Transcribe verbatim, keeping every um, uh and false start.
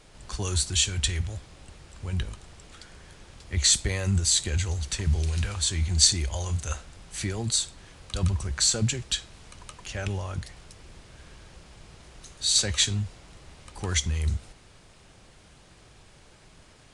close the show table window. Expand the schedule table window so you can see all of the fields. Double click subject, catalog, section, course name,